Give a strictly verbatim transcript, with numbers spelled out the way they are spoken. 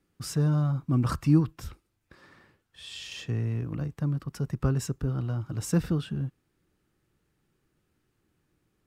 נושא הממלכתיות, שאולי תמי את רוצה טיפה לספר על, ה, על הספר ש...